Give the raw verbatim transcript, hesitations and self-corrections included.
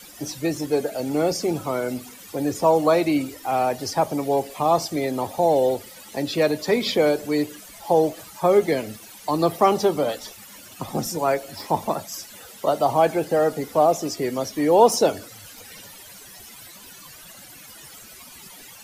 Just visited a nursing home when this old lady uh, just happened to walk past me in the hall, and she had a T-shirt with Hulk Hogan on the front of it. I was like, what? Like the hydrotherapy classes here must be awesome.